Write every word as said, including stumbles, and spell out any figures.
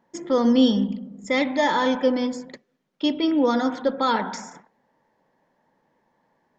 "It is for me," said the alchemist, keeping one of the parts.